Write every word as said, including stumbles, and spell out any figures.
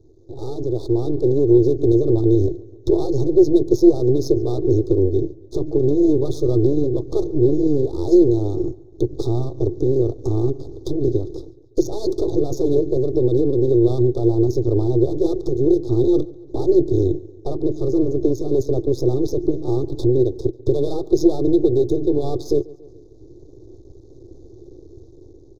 आज रहमान के लिए रोजे की नजर मानी है, तो आज हरगिज मैं किसी आदमी से बात नहीं करूंगी। फकुली वशरबी वक़र्री आइना, तो खा और पी और आंख ठंडी रख। इस आयत का खुलासा यह है कि हज़रत मरियम रज़ियल्लाहु तआला अन्हा से फरमाया गया कि आप खजूरें खाएं और पानी पिएं और अपने फर्जंद हज़रत ईसा अलैहिस्सलाम से अपनी आंख ठंडी रखें। फिर अगर आप किसी आदमी को देखें कि वो आपसे